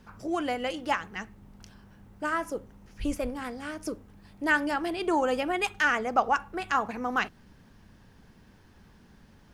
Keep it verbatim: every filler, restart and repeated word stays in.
พูดเลยแล้วอีกอย่างนะล่าสุดพรีเซนต์งานล่าสุดนางยังไม่ได้ดูเลยยังไม่ได้อ่านเลยบอกว่าไม่เอาไปทำมาใหม่